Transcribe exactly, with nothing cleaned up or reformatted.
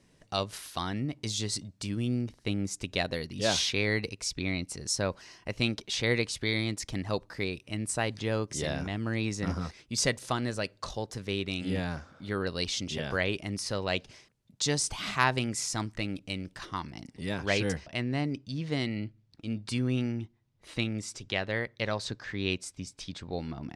of fun is just doing things together, these yeah. shared experiences. So I think shared experience can help create inside jokes yeah. and memories. And uh-huh. you said fun is like cultivating yeah. your relationship, yeah. right? And so like just having something in common, yeah, right? Sure. And then even in doing things together, it also creates these teachable moments.